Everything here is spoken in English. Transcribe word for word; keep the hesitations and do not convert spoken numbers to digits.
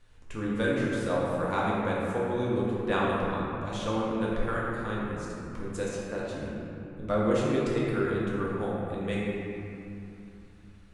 To revenge yourself for having been formerly looked down upon by showing an apparent kindness to the Princess Hitachi, and by wishing to take her into her home and make